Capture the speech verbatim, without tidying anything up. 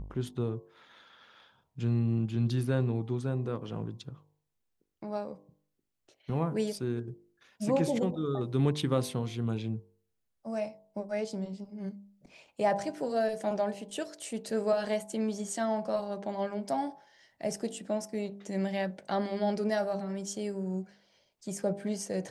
plus de d'une d'une dizaine ou douzaine d'heures, j'ai envie de dire. Waouh. Ouais, Oui, c'est c'est beaucoup, question beaucoup. de, de motivation, j'imagine. Ouais, ouais, j'imagine. Mm. Et après, pour, euh, enfin, dans le futur, tu te vois rester musicien encore pendant longtemps? Est-ce que tu penses que tu aimerais à un moment donné avoir un métier où qui soit plus euh,